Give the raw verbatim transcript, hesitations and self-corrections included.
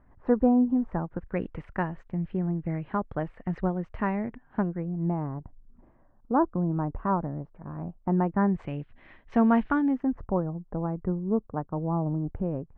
surveying himself with great disgust and feeling very helpless, as well as tired, hungry, and mad. Luckily my powder is dry and my gun safe, so my fun isn't spoiled, though I do look like a wallowing pig.